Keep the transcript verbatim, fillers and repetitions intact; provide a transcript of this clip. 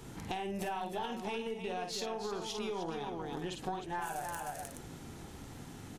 and uh, one painted uh, silver steel rim. We're just pointing out a